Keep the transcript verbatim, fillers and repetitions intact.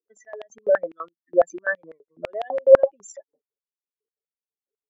muestra las imágenes, no, las imágenes no le dan ninguna pista.